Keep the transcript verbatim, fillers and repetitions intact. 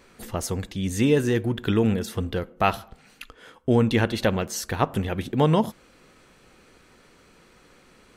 Fassung, die sehr, sehr gut gelungen ist von Dirk Bach. Und die hatte ich damals gehabt und die habe ich immer noch.